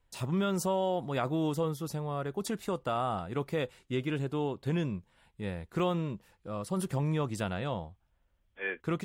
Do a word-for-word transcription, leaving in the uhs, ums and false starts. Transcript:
잡으면서 뭐 야구 선수 생활에 꽃을 피웠다 이렇게 얘기를 해도 되는 예 그런 어, 선수 경력이잖아요. 네. 그렇기